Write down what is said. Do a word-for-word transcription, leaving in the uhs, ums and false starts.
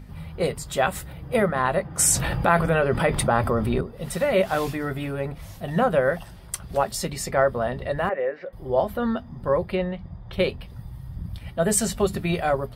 It's Jeff, Airmatics, back with another pipe tobacco review. And today I will be reviewing another Watch City cigar blend, and that is Waltham Broken Cake. Now this is supposed to be a